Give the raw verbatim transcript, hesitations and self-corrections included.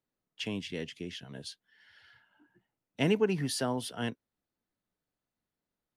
change the education on this. Anybody who sells on